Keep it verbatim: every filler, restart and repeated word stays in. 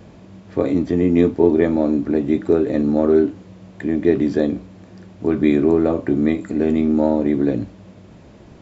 for instance, new programme on pedagogical and moral curricular design will be rolled out to make learning more relevant